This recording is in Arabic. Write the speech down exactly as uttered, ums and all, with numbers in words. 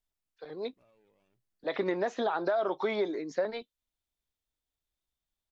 فاهمني؟ لكن الناس اللي عندها الرقي الانساني